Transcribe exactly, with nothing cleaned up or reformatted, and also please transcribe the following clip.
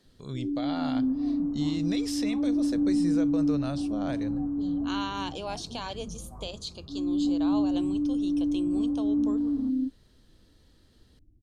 limpar, e nem sempre você precisa abandonar a sua área, né? Ah, eu acho que a área de estética aqui no geral, ela é muito rica, tem muita oportunidade.